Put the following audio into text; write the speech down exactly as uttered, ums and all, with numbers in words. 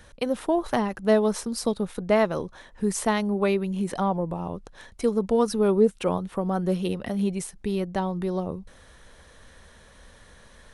In the fourth act there was some sort of a devil who sang waving his arm about, till the boards were withdrawn from under him and he disappeared down below.